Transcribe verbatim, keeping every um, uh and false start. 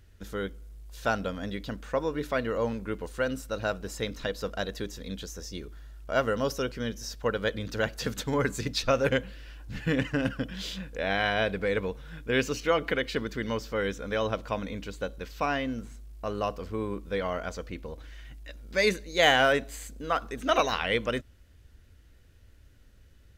for fandom, and you can probably find your own group of friends that have the same types of attitudes and interests as you. However, most of the community is supportive and interactive towards each other. Yeah, debatable. There is a strong connection between most furries, and they all have common interests that defines a lot of who they are as a people. Bas- yeah, it's not it's not a lie, but it's